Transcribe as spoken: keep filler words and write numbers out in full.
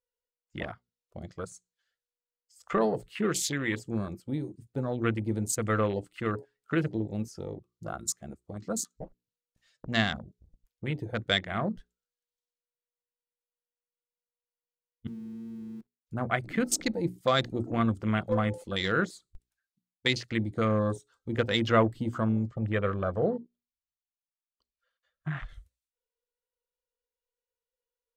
Yeah, pointless. Scroll of Cure Serious Wounds. We've been already given several of Cure Critical Wounds, so that's kind of pointless. Now, we need to head back out. Now, I could skip a fight with one of the Mind Flayers, basically because we got a draw key from, from the other level.